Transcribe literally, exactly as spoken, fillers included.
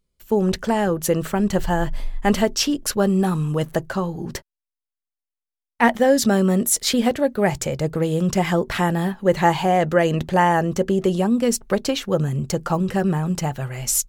formed clouds in front of her, and her cheeks were numb with the cold. At those moments, she had regretted agreeing to help Hannah with her harebrained plan to be the youngest British woman to conquer Mount Everest.